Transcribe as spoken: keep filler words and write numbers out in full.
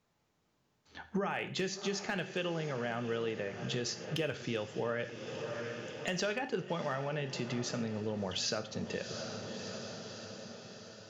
Right, just just kind of fiddling around really to just get a feel for it. And so I got to the point where I wanted to do something a little more substantive.